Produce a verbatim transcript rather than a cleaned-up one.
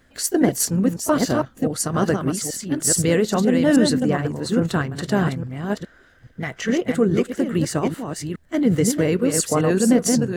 Mix the medicine with butter or some other grease and smear it on the nose of the animals from time to time. Naturally, it will lick the grease off, and in this way will swallow the medicine.